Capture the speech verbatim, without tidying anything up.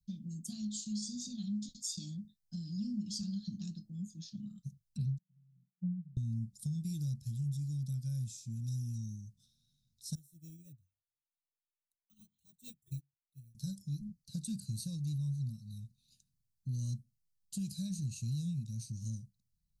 你你在去新西兰之前，呃，英语下了很大的功夫是吗？嗯，封闭的培训机构大概学了有三四个月吧。他他最可对他我他最可笑的地方是哪呢？我最开始学英语的时候，